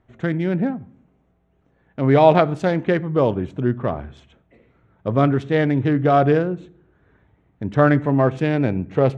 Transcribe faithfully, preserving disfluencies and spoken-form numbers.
between you and Him. And we all have the same capabilities through Christ of understanding who God is and turning from our sin and trusting